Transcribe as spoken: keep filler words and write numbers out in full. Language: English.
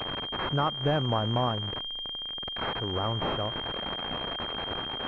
Not them I mind. The round shot.